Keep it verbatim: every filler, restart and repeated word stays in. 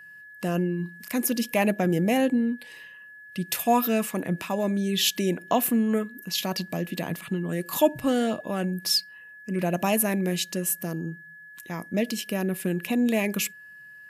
dann kannst du dich gerne bei mir melden. Die Tore von Empower Me stehen offen. Es startet bald wieder einfach eine neue Gruppe und wenn du da dabei sein möchtest, dann ja, melde dich gerne für ein Kennenlerngespräch.